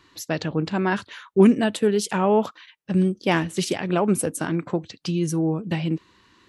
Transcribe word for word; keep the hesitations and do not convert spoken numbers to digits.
weiter runter macht und natürlich auch ähm, ja, sich die Glaubenssätze anguckt, die so dahinter